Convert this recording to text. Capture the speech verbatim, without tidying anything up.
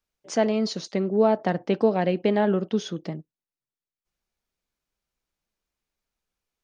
Abertzaleen sostengua tarteko garaipena lortu zuten.